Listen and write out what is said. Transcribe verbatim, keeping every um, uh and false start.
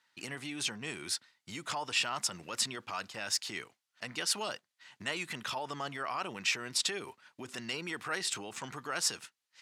Interviews or news, you call the shots on what's in your podcast queue. And guess what? Now you can call them on your auto insurance too with the Name Your Price tool from Progressive.